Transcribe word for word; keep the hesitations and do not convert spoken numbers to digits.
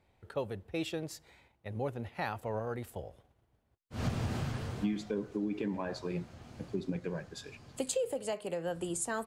COVID patients, and more than half are already full. Use the, the weekend wisely and please make the right decision. The chief executive of the South